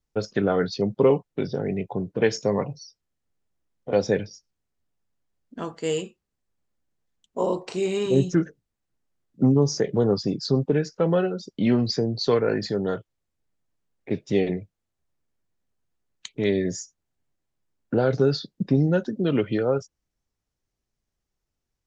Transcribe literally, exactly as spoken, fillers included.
Pues que la versión Pro, pues ya viene con tres cámaras traseras. Ok, ok. De hecho, no sé, bueno, sí, son tres cámaras y un sensor adicional que tiene, que es, la verdad es, tiene una tecnología